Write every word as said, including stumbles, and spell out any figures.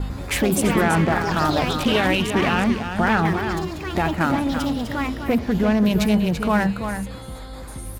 tracy brown dot com. That's T R A C I Brown dot com. Thanks for joining me in Champion's Corner.